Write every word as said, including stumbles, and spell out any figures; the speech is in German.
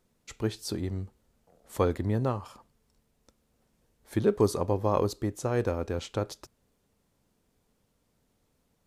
spricht zu ihm: Folge mir nach. Philippus aber war aus Bethsaida, der Stadt